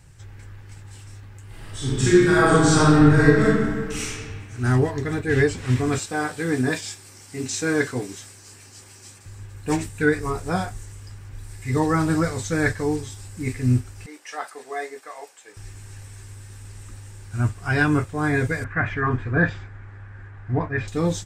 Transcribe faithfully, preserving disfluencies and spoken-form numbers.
Some two thousand sandpaper. Now what I'm going to do is I'm going to start doing this in circles. Don't do it like that. If you go around in little circles, you can keep track of where you've got up to. And I am applying a bit of pressure onto this. And what this does,